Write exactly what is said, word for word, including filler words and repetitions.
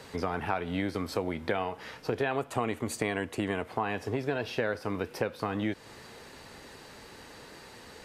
on how to use them so we don't. So today I'm with Tony from Standard T V and Appliance, and he's going to share some of the tips on using